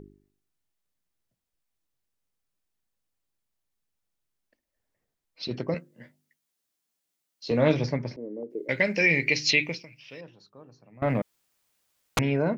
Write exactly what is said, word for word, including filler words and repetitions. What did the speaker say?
Si te con- si no, ellos lo están pasando mal. Acá te digo que es chico, están feas las cosas, hermano. Comida.